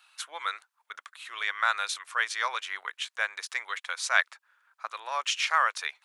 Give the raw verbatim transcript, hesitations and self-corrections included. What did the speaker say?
This woman, with the peculiar manners and phraseology which then distinguished her sect, had a large charity,